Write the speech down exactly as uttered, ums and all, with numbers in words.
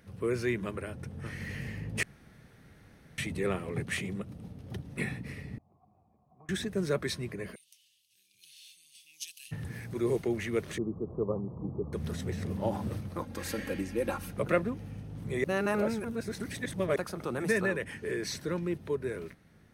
Poezii mám rád. Či dělá o lepším. Můžu si ten zápisník nechat? Můžete. Budu ho používat při vyšetřování v tomto smyslu. No, no, to jsem tedy zvědav. Opravdu? Ne, ne, ne. Tak jsem to nemyslel. Ne, ne, ne. Stromy podél